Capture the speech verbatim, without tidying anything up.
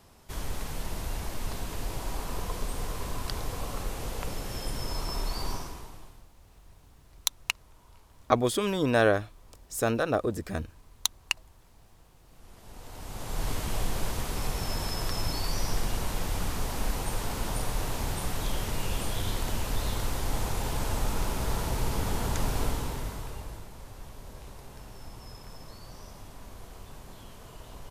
Abosom no nyinara, Sanda na odikan.